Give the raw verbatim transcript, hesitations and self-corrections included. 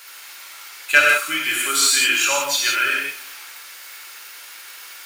quatre rue des Fossés Jean Tiré,